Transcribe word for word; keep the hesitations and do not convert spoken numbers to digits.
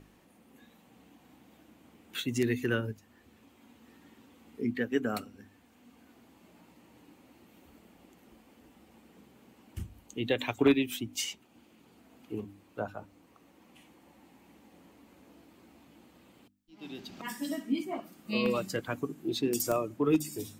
ফ্রিজে রেখে দেওয়া হয়েছে, এইটাকে দেওয়া হবে। এটা ঠাকুরেরই ফ্রিজ রাখা। ও আচ্ছা, ঠাকুর এসে পুরোহিত